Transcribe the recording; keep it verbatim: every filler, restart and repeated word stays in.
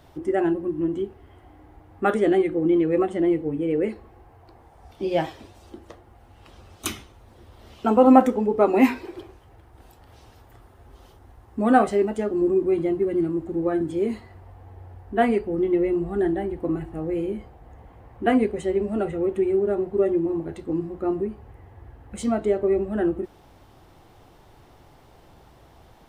Utidanga nukundi nondi. Matuja nange ko unene we, matuja nange ko yere we. Iya. Nambaro matukumbu pamwe. Muona ushari mati yako murungu we njambi wani na mukuru wanje. Ndange ko unene we muhona ndange ko matha we. Ndange ko shari muhona usha wetu yeura mukuru wanyu mwa katiko muhukambwi. Ushimati yako we muhona nukuri.